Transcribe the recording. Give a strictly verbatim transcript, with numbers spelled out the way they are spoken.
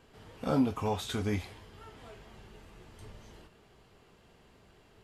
and across to the